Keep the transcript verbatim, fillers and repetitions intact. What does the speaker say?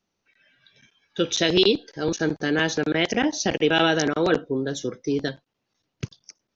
Tot seguit, a uns centenars de metres, s'arribava de nou al punt de sortida.